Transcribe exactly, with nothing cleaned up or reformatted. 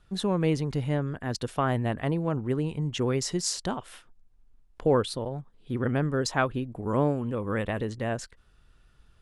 so amazing to him as to find that anyone really enjoys his stuff. Poor soul, he remembers how he groaned over it at his desk.